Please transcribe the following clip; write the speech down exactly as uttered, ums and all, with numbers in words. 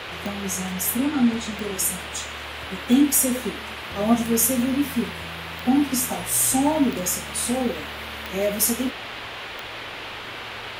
Então, um exame extremamente interessante e tem que ser feito, onde você verifica como está o sono dessa pessoa, é, você tem